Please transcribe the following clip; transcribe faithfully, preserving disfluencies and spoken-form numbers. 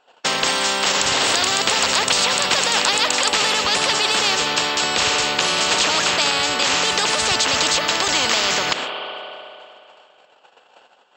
Sabahtan akşama kadar ayakkabılara bakabilirim. Çok beğendim. Bir doku seçmek için bu düğmeye dokun.